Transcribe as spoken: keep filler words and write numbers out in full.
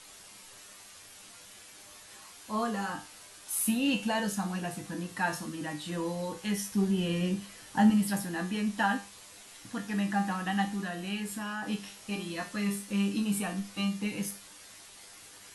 Hola, sí, claro, Samuel, así fue mi caso. Mira, yo estudié administración ambiental porque me encantaba la naturaleza y quería pues eh, inicialmente